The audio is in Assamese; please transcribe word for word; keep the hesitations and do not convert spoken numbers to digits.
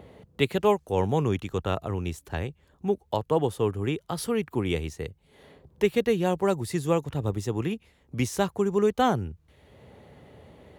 তেখেতৰ কৰ্মনৈতিকতা আৰু নিষ্ঠাই মোক অত বছৰ ধৰি আচৰিত কৰি আহিছে। তেখেতে ইয়াৰ পৰা গুচি যোৱাৰ কথা ভাবিছে বুলি বিশ্বাস কৰিবলৈ টান।